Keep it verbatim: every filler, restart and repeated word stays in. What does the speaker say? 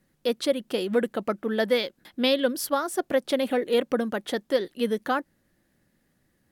எச்சரிக்கை விடுக்கப்பட்டுள்ளது. மேலும் சுவாச பிரச்சனைகள் ஏற்படும் பட்சத்தில் இது காட்